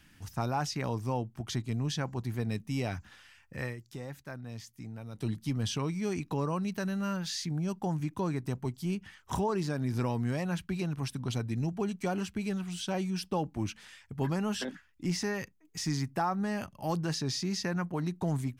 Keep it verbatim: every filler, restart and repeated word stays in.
θαλάσσια οδό που ξεκινούσε από τη Βενετία και έφτανε στην Ανατολική Μεσόγειο, η Κορώνη ήταν ένα σημείο κομβικό, γιατί από εκεί χώριζαν οι δρόμοι. Ο ένας πήγαινε προς την Κωνσταντινούπολη και ο άλλος πήγαινε προς τους Άγιους Τόπους. Επομένως είσαι, συζητάμε όντας εσύ σε ένα πολύ κομβικ,